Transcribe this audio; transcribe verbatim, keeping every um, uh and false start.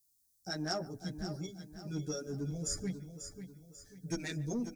Un arbre qui pourrit ne donne de bons fruits. De même donc,